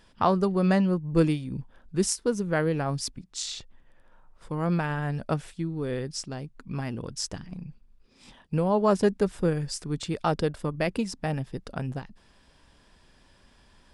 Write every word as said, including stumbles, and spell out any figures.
how the women will bully you. This was a very loud speech for a man of few words like my Lord Stein. Nor was it the first which he uttered for Becky's benefit on that